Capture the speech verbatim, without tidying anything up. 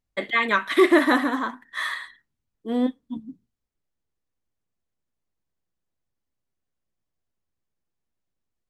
Đẹp trai nhật. Ừ.